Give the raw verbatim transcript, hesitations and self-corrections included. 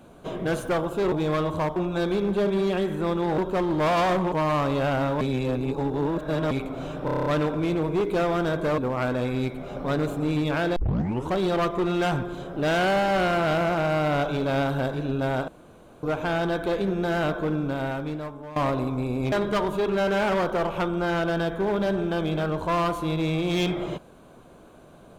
نستغفرك ونخطم من جميع الذنوب الله رايا ولأبوتنا بك ونؤمن بك ونتوكل عليك ونثني عليك الخير كله لا إله إلا سبحانك إنا كنا من الظالمين لم تغفر لنا وترحمنا لنكونن من الخاسرين